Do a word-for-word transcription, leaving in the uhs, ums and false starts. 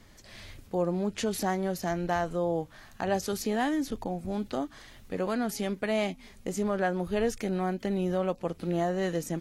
por muchos años han dado a la sociedad en su conjunto, pero bueno, siempre decimos las mujeres que no han tenido la oportunidad de desempeñar